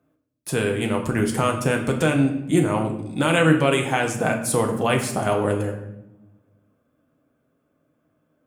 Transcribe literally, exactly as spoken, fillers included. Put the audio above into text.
to, you know, produce content. But then, you know, not everybody has that sort of lifestyle where they're